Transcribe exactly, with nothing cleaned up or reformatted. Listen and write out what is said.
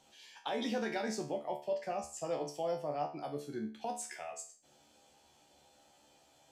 Eigentlich hat er gar nicht so Bock auf Podcasts, hat er uns vorher verraten, aber für den Podcast